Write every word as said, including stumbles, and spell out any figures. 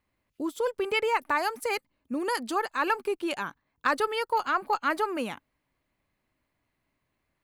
ᱩᱥᱩᱞ ᱯᱤᱸᱰᱟᱹ ᱨᱮᱭᱟᱜ ᱛᱟᱭᱚᱢ ᱥᱮᱫ ᱱᱩᱱᱟᱹᱜ ᱡᱳᱨ ᱟᱞᱚᱢ ᱠᱤᱠᱭᱟᱹᱜᱼᱟ ᱾ ᱟᱸᱡᱚᱢᱤᱭᱟᱹ ᱠᱚ ᱟᱢ ᱠᱚ ᱟᱸᱡᱚᱢ ᱢᱮᱭᱟ ᱾